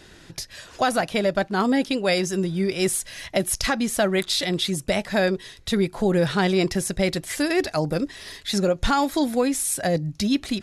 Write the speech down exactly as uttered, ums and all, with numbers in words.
KwaZakhele, but now making waves in the U S. It's Thabisa Rich, and she's back home to record her highly anticipated third album. She's got a powerful voice, a deeply